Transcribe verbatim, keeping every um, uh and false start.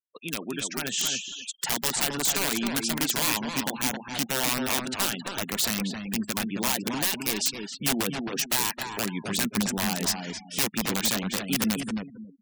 you know, we're just trying to tell both sides of the story. Even if somebody's wrong, people have people on all the time, like they're saying things that might be lies. But in that case, you would push back, or you present them as lies. Here, people are saying that even if